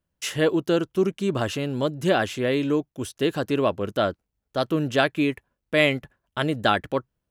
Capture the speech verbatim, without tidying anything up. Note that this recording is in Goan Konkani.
छे उतर तुर्की भाशेंत मध्य आशियाई लोक कुस्तेखातीर वापरतात, तातूंत जाकीट, पॅण्ट आनी दाट पट्टो.